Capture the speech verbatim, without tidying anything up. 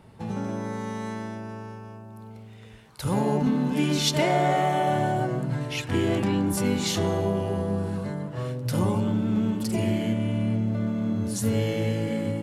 Droben wie Stern spiegeln sich schon drunten im See.